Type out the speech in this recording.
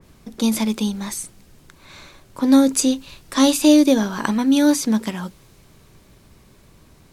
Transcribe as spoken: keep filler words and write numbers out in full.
発見されています。このうち海成腕輪は奄美大島から